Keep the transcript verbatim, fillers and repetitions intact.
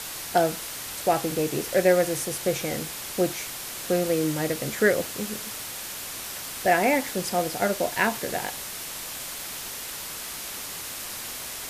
of swapping babies, or there was a suspicion, which clearly might have been true. Mm-hmm. But I actually saw this article after that.